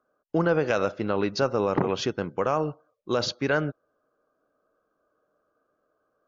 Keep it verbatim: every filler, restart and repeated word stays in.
Una vegada finalitzada la relació temporal, l'aspirant